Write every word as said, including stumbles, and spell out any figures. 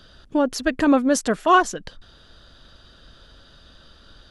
What's become of Mister Fawcett?